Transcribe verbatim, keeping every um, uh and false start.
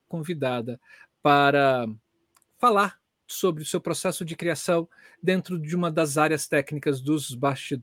convidada para falar sobre o seu processo de criação dentro de uma das áreas técnicas dos bastidores.